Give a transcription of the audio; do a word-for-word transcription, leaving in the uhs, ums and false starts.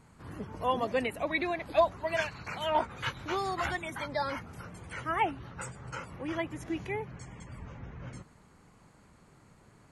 Oh my goodness. Oh, we're doing it. Oh, we're gonna. Oh, oh my goodness, Ding Dong. Hi. Will you like the squeaker?